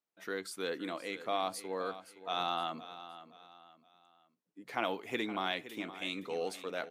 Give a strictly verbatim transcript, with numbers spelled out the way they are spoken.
metrics that, you know, A C O S or um, kind of hitting my campaign goals for that